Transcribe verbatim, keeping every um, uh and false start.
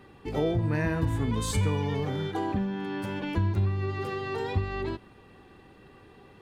The old man from the store